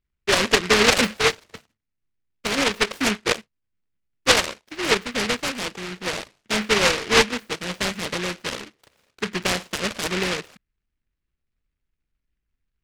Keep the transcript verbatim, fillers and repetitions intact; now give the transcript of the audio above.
有点多用，可能也是气血。对，就是我之前在上海工作，但是因为不喜欢上海的那种，就比较小小的那种。